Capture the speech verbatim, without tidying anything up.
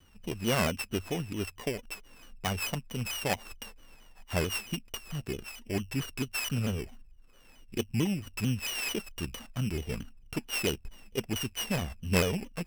of yards before he was caught by something soft, as heaped feathers or drifted snow. It moved and shifted under him, took shape. It was a chair. No, a